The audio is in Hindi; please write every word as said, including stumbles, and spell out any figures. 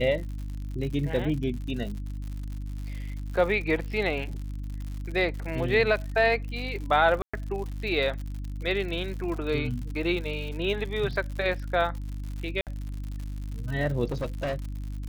है लेकिन कभी गिरती नहीं। कभी गिरती नहीं? देख मुझे लगता है कि बार बार टूटती है। मेरी नींद टूट गई, गिरी नहीं। नींद भी हो सकता है इसका, ठीक है यार, हो तो सकता है।